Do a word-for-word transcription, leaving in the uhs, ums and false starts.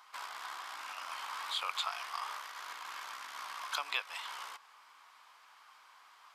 Showtime, huh? Come get me.